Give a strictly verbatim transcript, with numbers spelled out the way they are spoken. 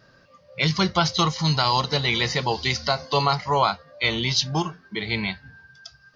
Él fue el pastor fundador de la Iglesia Bautista Thomas Road en Lynchburg, Virginia.